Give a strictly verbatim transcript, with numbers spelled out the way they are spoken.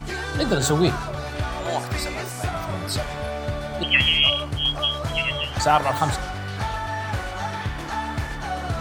Entra segui. ساعة أربعة خمسة